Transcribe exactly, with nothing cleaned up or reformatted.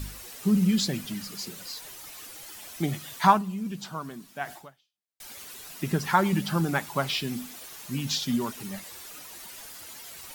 Who do you say Jesus is? I mean, how do you determine that question? Because how you determine that question leads to your connectedness.